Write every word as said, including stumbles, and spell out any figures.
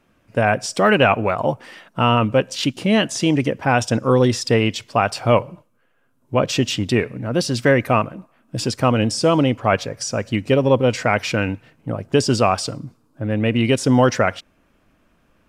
that started out well, um, but she can't seem to get past an early stage plateau. What should she do? Now, this is very common. This is common in so many projects. Like you get a little bit of traction, you're like, this is awesome. And then maybe you get some more traction.